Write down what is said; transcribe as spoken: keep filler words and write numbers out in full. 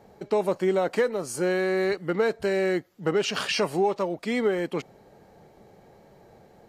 טוב, עטילה, כן, אז באמת במשך שבועות ארוכים